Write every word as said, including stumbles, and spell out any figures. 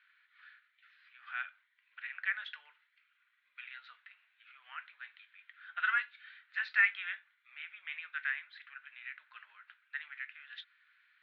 You have brain kind of store billions of things. If you want, you can keep it. Otherwise, just tag even. Maybe many of the times it will be needed to convert. Then immediately you just